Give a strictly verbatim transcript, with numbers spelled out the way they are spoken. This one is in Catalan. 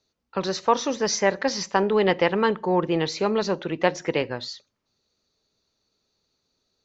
Els esforços de cerca s'estan duent a terme en coordinació amb les autoritats gregues.